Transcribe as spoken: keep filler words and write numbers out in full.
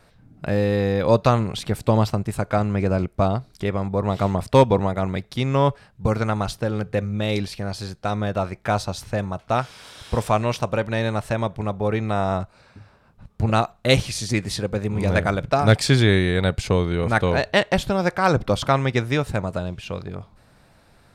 Ε, όταν σκεφτόμασταν τι θα κάνουμε και τα λοιπά και είπαμε μπορούμε να κάνουμε αυτό, μπορούμε να κάνουμε εκείνο, μπορείτε να μας στέλνετε mails και να συζητάμε τα δικά σας θέματα. Προφανώς θα πρέπει να είναι ένα θέμα που να μπορεί να, που να έχει συζήτηση, ρε παιδί μου, ναι, για δέκα λεπτά. Να αξίζει ένα επεισόδιο να, αυτό. Ε, ε, έστω ένα δεκάλεπτο, ας κάνουμε και δύο θέματα ένα επεισόδιο.